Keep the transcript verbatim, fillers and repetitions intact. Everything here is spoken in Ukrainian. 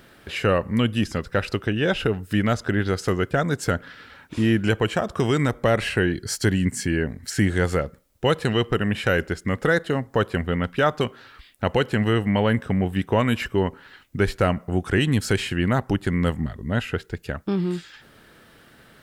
Що, ну, дійсно, така штука є, що війна, скоріш за все, затягнеться. І для початку ви на першій сторінці всіх газет. Потім ви переміщаєтесь на третю, потім ви на п'яту, а потім ви в маленькому віконечку десь там в Україні все ще війна, Путін не вмер. Знаєш, щось таке. Угу.